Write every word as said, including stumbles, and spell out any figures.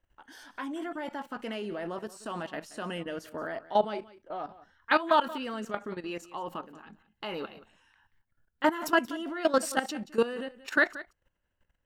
I need to write that fucking A U. I love it so much. I have so many notes for it. Oh my, uh, I have a lot of feelings about Prometheus all the fucking time. Anyway. And that's why Gabriel is such a good trick